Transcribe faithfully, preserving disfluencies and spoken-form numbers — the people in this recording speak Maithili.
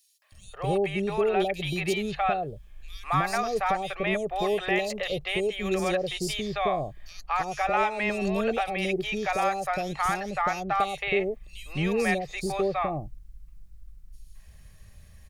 रोबिडो लग डिग्री छल मानव शास्त्र में पोर्टलैंड स्टेट यूनिवर्सिटी सँ आ कला में मूल अमेरिकी कला संस्थान सांता फे न्यू मैक्सिको सँ।